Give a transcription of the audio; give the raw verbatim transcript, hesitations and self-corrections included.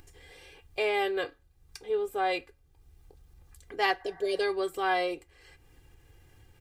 And he was like, that the brother was like,